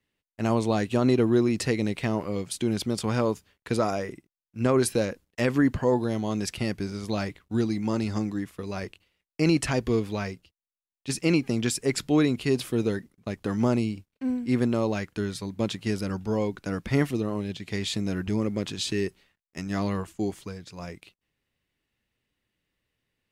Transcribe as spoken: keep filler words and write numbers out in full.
And I was like, y'all need to really take into account of students' mental health, because I noticed that every program on this campus is like really money hungry for like any type of like just anything, just exploiting kids for their like their money, mm. even though like there's a bunch of kids that are broke, that are paying for their own education, that are doing a bunch of shit, and y'all are full fledged like